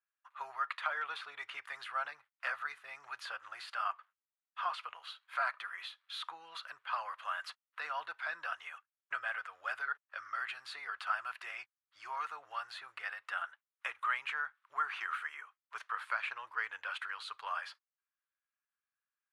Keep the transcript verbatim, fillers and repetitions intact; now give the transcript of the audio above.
who work tirelessly to keep things running, everything would suddenly stop. Hospitals, factories, schools, and power plants, they all depend on you. No matter the weather, emergency, or time of day, you're the ones who get it done. At Grainger, we're here for you with professional-grade industrial supplies.